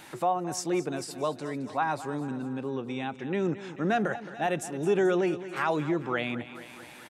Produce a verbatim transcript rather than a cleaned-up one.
falling asleep in a sweltering classroom in the middle of the afternoon. Remember that it's literally how your brain